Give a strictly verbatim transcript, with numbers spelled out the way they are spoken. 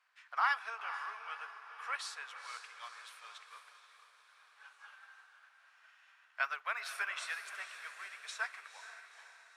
And I've heard a rumour that Chris is working on his first book. And that when he's finished it, he's thinking of reading a second one.